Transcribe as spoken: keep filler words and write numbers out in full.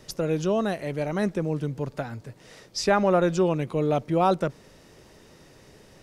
La nostra regione è veramente molto importante. Siamo la regione con la più alta